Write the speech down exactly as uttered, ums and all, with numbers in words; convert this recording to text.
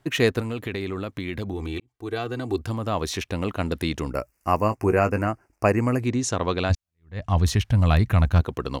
ക്ഷേത്രങ്ങൾക്കിടയിലുള്ള പീഠഭൂമിയിൽ പുരാതന ബുദ്ധമത അവശിഷ്ടങ്ങൾ കണ്ടെത്തിയിട്ടുണ്ട്, അവ പുരാതന പരിമളഗിരി സർവകലാശാലയുടെ അവശിഷ്ടങ്ങളായി കണക്കാക്കപ്പെടുന്നു.